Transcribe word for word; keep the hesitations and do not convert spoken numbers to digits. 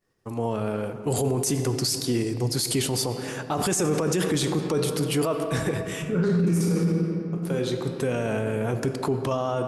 Vraiment euh, romantique dans tout ce qui est dans tout ce qui est chanson. Après, ça veut pas dire que j'écoute pas du tout du rap. Enfin, j'écoute euh, un peu de Koba,